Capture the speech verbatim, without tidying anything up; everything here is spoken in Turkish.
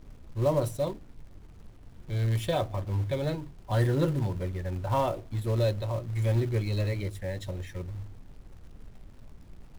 bulamazsam e, şey yapardım, muhtemelen ayrılırdım o bölgeden. Daha izole, daha güvenli bölgelere geçmeye çalışıyordum.